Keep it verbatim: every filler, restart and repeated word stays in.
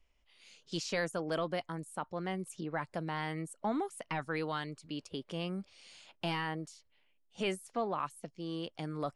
He shares a little bit on supplements he recommends almost everyone to be taking. And his philosophy in looking